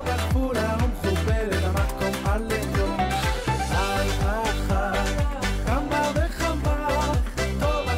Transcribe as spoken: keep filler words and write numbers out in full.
עפולה ומחוברת המקום הלילות על אחת כמה וכמה טוב